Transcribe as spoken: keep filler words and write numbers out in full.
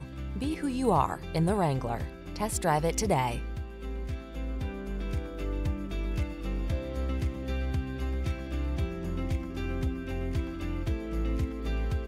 Be who you are in the Wrangler. Test drive it today.